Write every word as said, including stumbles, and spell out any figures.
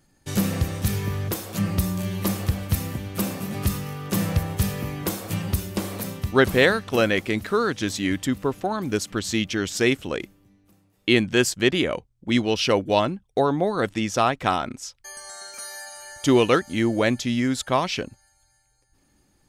Repair Clinic encourages you to perform this procedure safely. In this video, we will show one or more of these icons to alert you when to use caution.